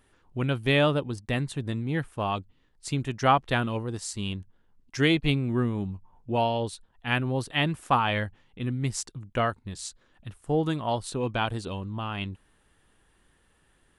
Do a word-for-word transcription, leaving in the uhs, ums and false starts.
when a veil that was denser than mere fog seemed to drop down over the scene, draping room, walls, animals, and fire in a mist of darkness, and folding also about his own mind.